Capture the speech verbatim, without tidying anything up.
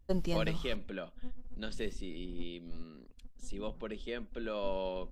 Entiendo. Por ejemplo, no sé si, si vos, por ejemplo,